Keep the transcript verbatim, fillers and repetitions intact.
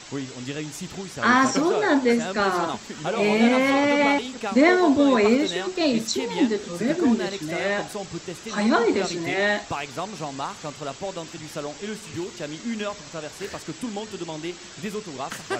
Oui, on dirait une citrouille, ça. Ah,そうなんですか。えー、でももう飲食券いちねんで取れるんですね。早いですね。Par exemple, Jean-Marc, entre la porte d'entrée du salon et le studio, tu as mis une heure pour traverser parce que tout le monde te demandait des autographes.